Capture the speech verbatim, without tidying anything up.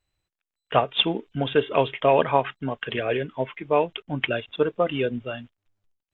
Dazu muss es aus dauerhaften Materialien aufgebaut und leicht zu reparieren sein.